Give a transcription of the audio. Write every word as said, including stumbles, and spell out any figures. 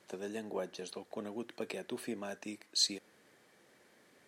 de llenguatges del conegut paquet ofimàtic si